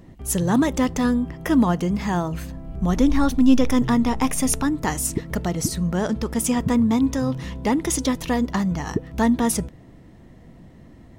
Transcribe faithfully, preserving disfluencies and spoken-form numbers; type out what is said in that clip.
Selamat datang ke Modern Health. Modern Health menyediakan anda akses pantas kepada sumber untuk kesihatan mental dan kesejahteraan anda tanpa sebab